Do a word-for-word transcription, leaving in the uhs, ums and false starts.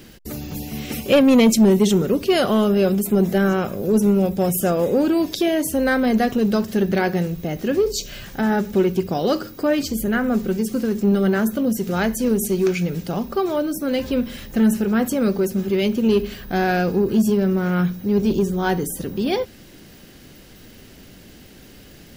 E, mi nećemo da dižemo ruke, Ove, ovdje smo da uzmemo posao u ruke. Sa nama je dakle doktor Dragan Petrović, a, politikolog, koji će sa nama prodiskutovati novonastalu situaciju sa Južnim tokom, odnosno nekim transformacijama koje smo primetili a, u izjavama ljudi iz vlade Srbije.